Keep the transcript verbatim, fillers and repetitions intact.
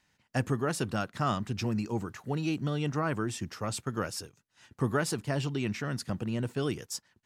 at Progressive dot com to join the over twenty-eight million drivers who trust Progressive. Progressive Casualty Insurance Company and Affiliates.